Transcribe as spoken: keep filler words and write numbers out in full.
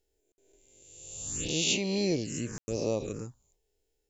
включи мир дикого запада